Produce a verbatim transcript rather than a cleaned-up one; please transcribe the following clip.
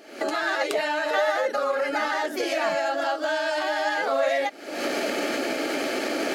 Моя дурна сделала.